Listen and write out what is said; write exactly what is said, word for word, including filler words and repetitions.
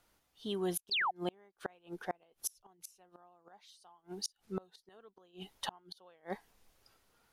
He was given lyric writing credits on several Rush songs, most notably "Tom Sawyer".